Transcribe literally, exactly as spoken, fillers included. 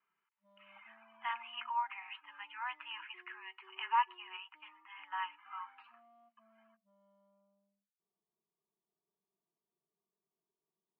Then he orders the majority of his crew to evacuate in the lifeboats.